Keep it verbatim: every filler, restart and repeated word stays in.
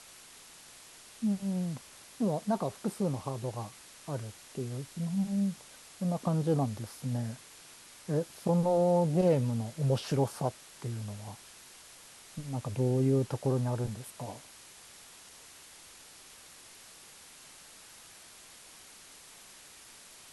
うん。でも、なんか複数のハードがあるっていう、うん、そんな感じなんですね。え、そのゲームの面白さっていうのは、なんかどういうところにあるんですか？